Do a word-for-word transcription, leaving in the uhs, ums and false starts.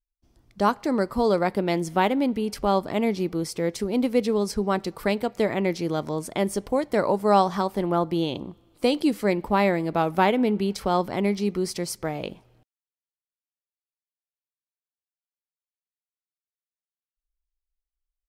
Doctor Mercola recommends Vitamin B twelve Energy Booster to individuals who want to crank up their energy levels and support their overall health and well-being. Thank you for inquiring about Vitamin B twelve Energy Booster Spray.